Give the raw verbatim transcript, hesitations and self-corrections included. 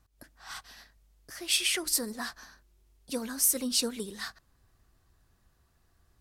还是受损了，有劳司令修理了。